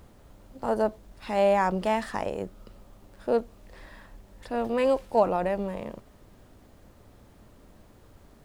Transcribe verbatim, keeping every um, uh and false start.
เราจะพยายามแก้ไขคือเธอไม่โกรธเราได้ไหม